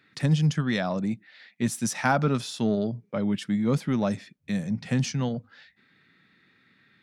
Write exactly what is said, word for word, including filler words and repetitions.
Attention to reality. It's this habit of soul by which we go through life, intentional